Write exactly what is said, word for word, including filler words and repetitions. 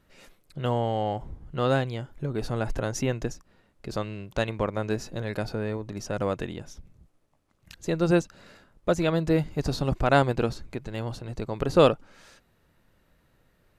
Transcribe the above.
no, no daña lo que son las transientes, que son tan importantes en el caso de utilizar baterías. Sí, entonces, básicamente estos son los parámetros que tenemos en este compresor.